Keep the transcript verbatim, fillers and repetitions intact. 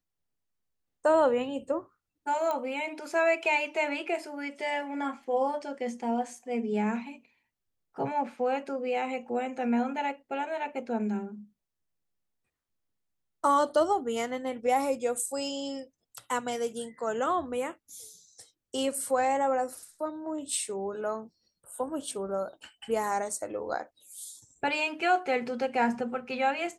¿Todo bien? ¿Y tú? Todo bien, tú sabes que ahí te vi que subiste una foto que estabas de viaje. ¿Cómo fue tu viaje? Cuéntame, ¿a dónde era, por dónde era que tú andabas? Oh, todo bien. En el viaje yo fui a Medellín, Colombia, y fue, la verdad, fue muy chulo. Fue muy chulo viajar a ese lugar. Pero ¿y en qué hotel tú te quedaste? Porque yo había